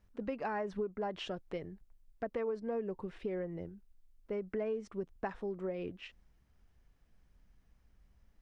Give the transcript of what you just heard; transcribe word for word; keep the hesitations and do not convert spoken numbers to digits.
The big eyes were bloodshot then, but there was no look of fear in them. They blazed with baffled rage.